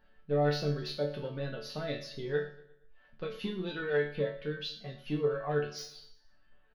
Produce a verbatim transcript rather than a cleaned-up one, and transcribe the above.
There are some respectable men of science here, but few literary characters and fewer artists.